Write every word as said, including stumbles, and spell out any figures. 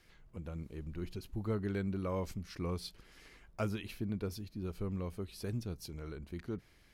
und dann eben durch das Buga-Gelände laufen, Schloss. Also ich finde, dass sich dieser Firmenlauf wirklich sensationell entwickelt.